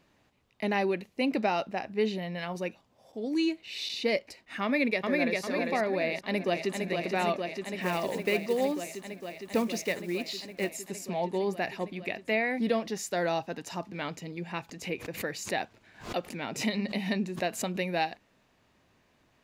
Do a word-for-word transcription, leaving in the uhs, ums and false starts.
And I would think about that vision, and I was like, holy shit, how am I going to get there? How am I going to get so far away? I neglected to think about how big goals don't just get reached. It's the small goals that help you get there. You don't just start off at the top of the mountain. You have to take the first step up the mountain. And that's something that